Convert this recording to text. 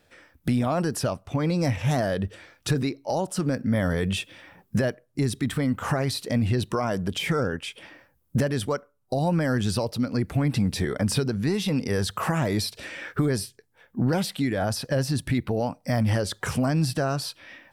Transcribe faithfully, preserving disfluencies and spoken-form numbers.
beyond itself, pointing ahead to the ultimate marriage that is between Christ and his bride, the church. That is what all marriage is ultimately pointing to. And so the vision is Christ, who has rescued us as his people and has cleansed us,